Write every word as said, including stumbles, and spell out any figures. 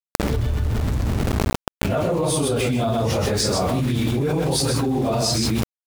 Na provozu začíná pořad, jak se vám líbí, u jeho poslechu vás líbí.